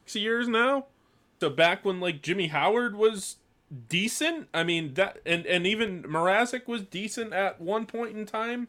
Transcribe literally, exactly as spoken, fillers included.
years now. So back when like Jimmy Howard was decent, I mean that, and, and even Mrazek was decent at one point in time.